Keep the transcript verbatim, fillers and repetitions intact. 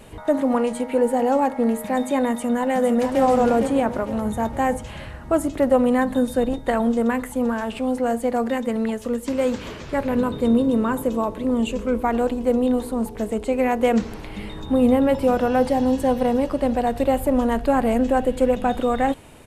Pentru municipiul Zalău, Administrația Națională de Meteorologie a prognozat azi o zi predominant însorită, unde maxima a ajuns la zero grade în miezul zilei, iar la noapte minima se va opri în jurul valorii de minus unsprezece grade. Mâine, meteorologii anunță vreme cu temperaturi asemănătoare în toate cele patru orașe.